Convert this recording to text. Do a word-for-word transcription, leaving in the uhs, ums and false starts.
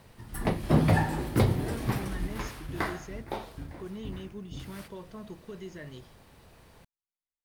romanesque de Vézette connaît une évolution importante au cours des années.